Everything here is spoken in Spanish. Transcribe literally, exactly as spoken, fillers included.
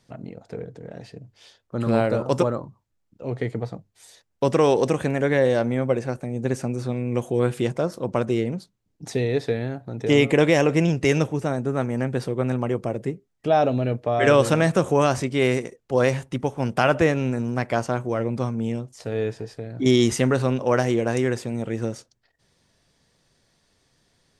amigos, te, voy te voy a decir. Bueno, me Claro. gusta. Otro, Bueno, ok, ¿qué pasó? otro, otro género que a mí me parece bastante interesante son los juegos de fiestas o party games. Sí, sí, Que entiendo. creo que es algo que Nintendo justamente también empezó con el Mario Party. Claro, Mario Pero son Party. estos juegos así que podés tipo juntarte en, en una casa a jugar con tus amigos. Sí, sí, sí. Y siempre son horas y horas de diversión y risas.